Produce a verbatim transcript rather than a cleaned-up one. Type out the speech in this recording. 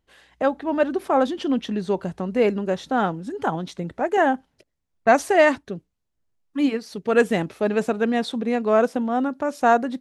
É o que meu marido fala, a gente não utilizou o cartão dele, não gastamos? Então, a gente tem que pagar. Tá certo. Isso, por exemplo, foi aniversário da minha sobrinha agora, semana passada, de